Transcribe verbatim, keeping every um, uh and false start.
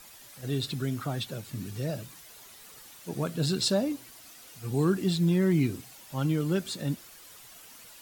That is to bring Christ up from the dead. But what does it say? The word is near you, on your lips and